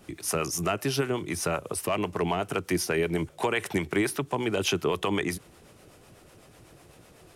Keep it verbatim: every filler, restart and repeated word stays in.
sa znatiželjom i sa stvarno promatrati sa jednim korektnim pristupom i da će o tome iz